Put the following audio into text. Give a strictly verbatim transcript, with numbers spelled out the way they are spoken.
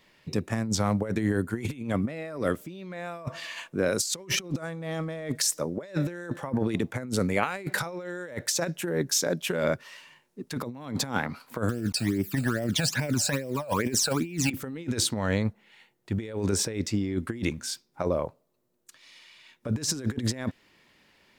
It depends on whether you're greeting a male or female, the social dynamics, the weather, probably depends on the eye color, et cetera, et cetera. It took a long time for her to figure out just how to say hello. It is so easy for me this morning to be able to say to you, greetings, hello. But this is a good example.